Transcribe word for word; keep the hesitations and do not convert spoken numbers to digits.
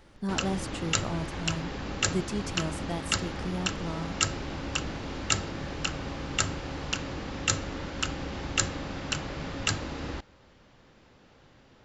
Not less true for all time, the details of that stately outlaw.